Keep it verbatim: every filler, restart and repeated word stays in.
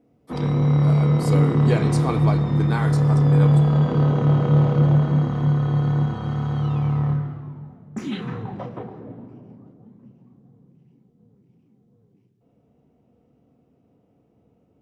Um, so yeah, it's kind of like the narrative hasn't been able to.